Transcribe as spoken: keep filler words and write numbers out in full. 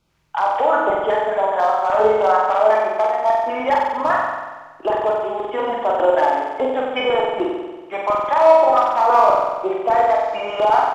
aportes que hacen los trabajadores y trabajadoras que están en la actividad, más las contribuciones patronales. Esto quiere decir que por cada trabajador que está en la actividad